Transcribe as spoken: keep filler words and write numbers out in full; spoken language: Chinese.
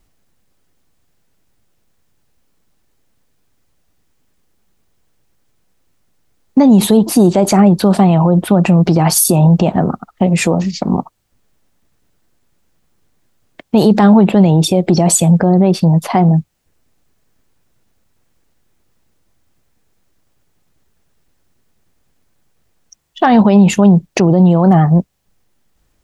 那你所以自己在家里做饭也会做这种比较咸一点的吗？还是说是什么？那一般会做哪一些比较咸鸽类型的菜呢？上一回你说你煮的牛腩